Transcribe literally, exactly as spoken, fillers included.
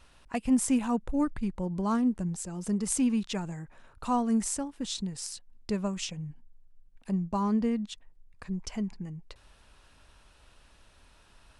I can see how poor people blind themselves and deceive each other, calling selfishness devotion, and bondage contentment.